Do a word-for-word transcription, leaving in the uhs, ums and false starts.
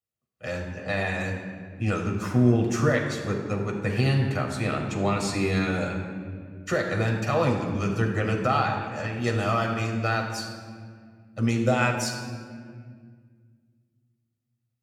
and and you know the cool tricks with the with the handcuffs. You know, do you want to see a trick? And then telling them that they're gonna die. You know, I mean that's, I mean that's